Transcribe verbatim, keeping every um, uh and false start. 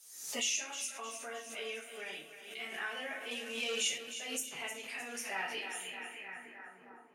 The shops offered airframe and other aviation-based technical studies.